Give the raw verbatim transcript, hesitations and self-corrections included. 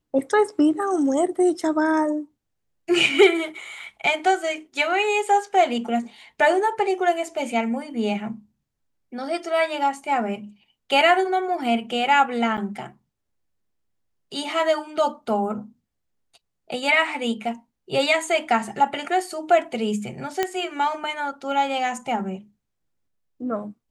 Esto es vida o muerte, chaval. Entonces, yo vi esas películas, pero hay una película en especial muy vieja, no sé si tú la llegaste a ver, que era de una mujer que era blanca, hija de un doctor, ella era rica y ella se casa. La película es súper triste, no sé si más o menos tú la llegaste a ver. No.